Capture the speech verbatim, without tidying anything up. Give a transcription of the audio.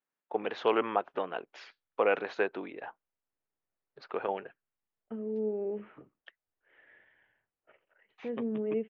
comer solo en McDonald's por el resto de tu vida. Escoge una. Uh, es muy